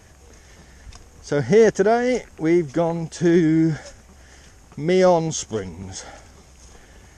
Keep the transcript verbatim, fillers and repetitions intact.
So here today we've gone to Meon Springs.